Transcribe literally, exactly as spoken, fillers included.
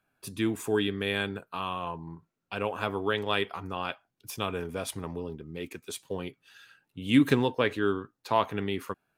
to do for you, man. Um, I don't have a ring light. I'm not, it's not an investment I'm willing to make at this point. You can look like you're talking to me from